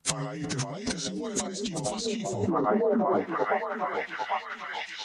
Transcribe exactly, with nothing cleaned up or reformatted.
Fa la hit, fa la hit, se vuole fare schifo, fa schifo.